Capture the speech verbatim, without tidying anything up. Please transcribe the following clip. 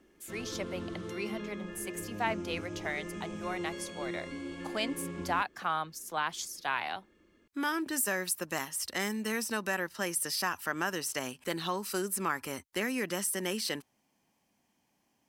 Free shipping and three hundred sixty-five day returns on your next order. Quince.com slash style. Mom deserves the best, and there's no better place to shop for Mother's Day than Whole Foods Market. They're your destination